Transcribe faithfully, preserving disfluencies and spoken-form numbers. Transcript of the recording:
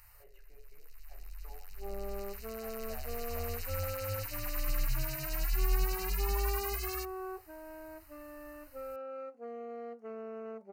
educated and so